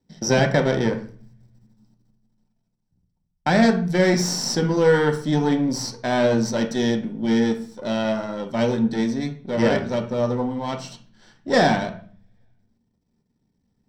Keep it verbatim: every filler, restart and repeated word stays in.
Zach, how about you? I had very similar feelings as I did with uh, Violet and Daisy. Is that yeah. right? Is that the other one we watched? Yeah.